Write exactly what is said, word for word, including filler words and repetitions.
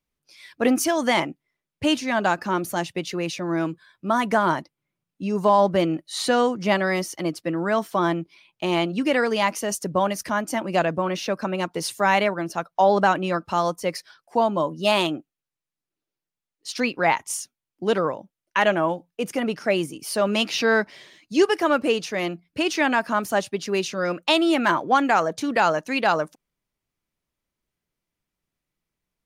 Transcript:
But until then, patreon.com slash Bitchuation Room. My God, you've all been so generous and it's been real fun. And you get early access to bonus content. We got a bonus show coming up this Friday. We're going to talk all about New York politics, Cuomo, Yang, street rats, literal. I don't know. It's going to be crazy. So make sure you become a patron. Patreon.com slash Bitchuation Room. Any amount. one dollar, two dollars, three dollars.